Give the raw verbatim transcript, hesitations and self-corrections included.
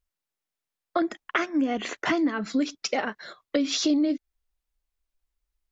Ond angerdd pennaf Lydia oedd llenyddiaeth